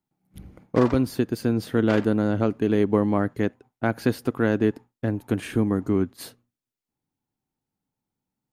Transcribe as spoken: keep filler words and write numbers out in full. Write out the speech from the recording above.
Urban citizens relied on a healthy labor market, access to credit, and consumer goods.